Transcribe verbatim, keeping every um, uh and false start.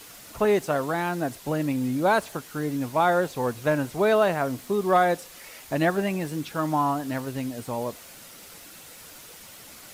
Clearly it's Iran that's blaming the U S for creating the virus, or it's Venezuela having food riots, and everything is in turmoil and everything is all up